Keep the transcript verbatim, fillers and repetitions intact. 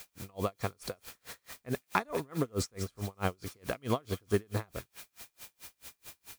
and all that kind of stuff. And I don't remember those things from when I was a kid. I mean, largely because they didn't happen.